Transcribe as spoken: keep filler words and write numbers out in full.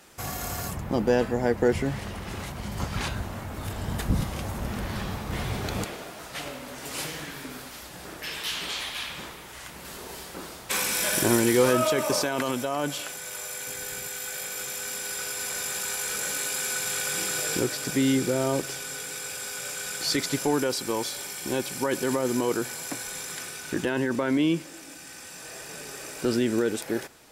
Not bad for high pressure. Now we're going to go ahead and check the sound on a Dodge. Looks to be about sixty-four decibels. And that's right there by the motor. If you're down here by me, doesn't even register.